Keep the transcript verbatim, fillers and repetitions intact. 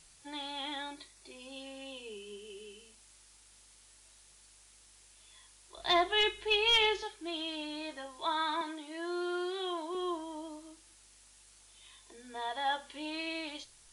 land deep. For every piece of me, the one who, another piece.